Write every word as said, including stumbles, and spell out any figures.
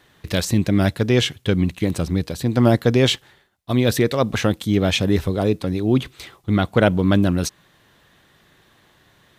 méter szintemelkedés, több mint kilencszáz méter szintemelkedés, ami azért alaposan kihívás elé fog állítani úgy, hogy már korábban bennem lesz